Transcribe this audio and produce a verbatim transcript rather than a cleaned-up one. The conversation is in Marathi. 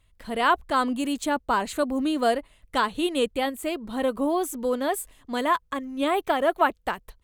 खराब कामगिरीच्या पार्श्वभूमीवर काही नेत्यांचे भरघोस बोनस मला अन्यायकारक वाटतात.